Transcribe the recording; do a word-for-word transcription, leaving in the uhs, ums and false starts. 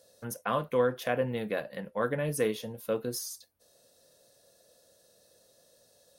Outdoor Chattanooga, an organization focused